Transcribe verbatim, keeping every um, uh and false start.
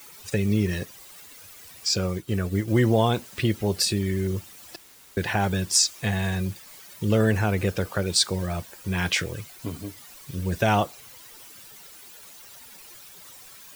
if they need it. So, you know, we, we want people to good habits and learn how to get their credit score up naturally mm-hmm. without